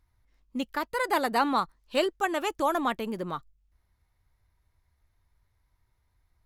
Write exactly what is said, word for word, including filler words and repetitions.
நீ கத்தறதால தாம்மா ஹெல்ப் பண்ணவே தோண மாட்டேங்குதுமா.